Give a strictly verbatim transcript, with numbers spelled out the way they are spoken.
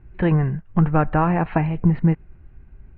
dringen und war daher verhältnismäßig